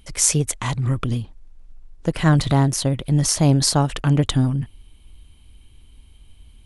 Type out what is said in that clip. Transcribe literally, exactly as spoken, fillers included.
succeeds admirably," the Count had answered in the same soft undertone.